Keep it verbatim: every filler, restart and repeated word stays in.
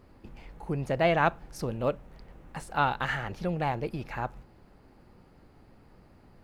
คุณจะได้รับส่วนลดอาหารที่โรงแรมได้อีกครับ